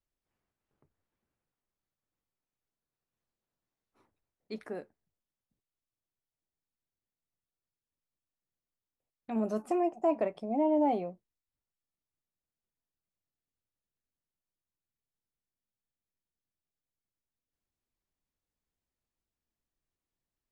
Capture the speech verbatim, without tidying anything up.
行く。でもどっちも行きたいから決められないよ。